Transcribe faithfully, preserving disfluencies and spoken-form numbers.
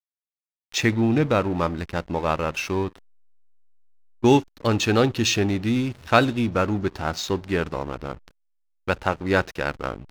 چگونه بر او مملکت مقرر شد؟ گفت آنچنان که شنیدی خلقی بر او به تعصب گرد آمدند و تقویت کردند